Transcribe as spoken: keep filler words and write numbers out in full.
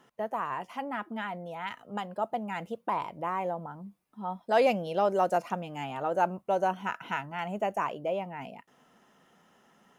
จ๊ะจ๋าถ้านับงานเนี้ยมันก็เป็นงานที่แปดได้แล้วมั้งฮะแล้วอย่างนี้เราเราจะทำยังไงอะเราจะเราจะหาหางานให้จ๊ะจ๋าอีกได้ยังไงอะ